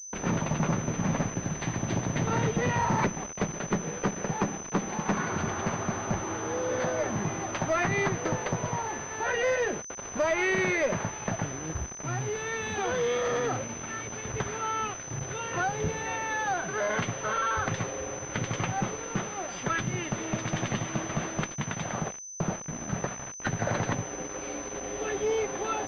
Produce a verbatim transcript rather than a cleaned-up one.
Свои! Свои! Свои!